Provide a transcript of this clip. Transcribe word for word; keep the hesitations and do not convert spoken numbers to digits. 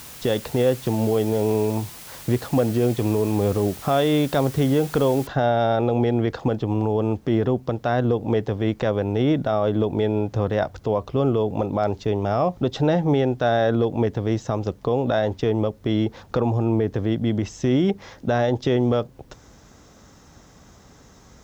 chạy kia chùm mùi nâng việc mình dương chùm nôn mười rụp hay cảm thi dương krong thà nâng miền việc mình chùm nôn pi rụp bàn tay lục metavi cavani đòi lục miền thổ địaตัวluôn lục mình bàn chơi máu được cho nên miền tại lục metavi sam sực công đại chơi mực piក្រុមហ៊ុន metavi bê bê xê đại chơi mực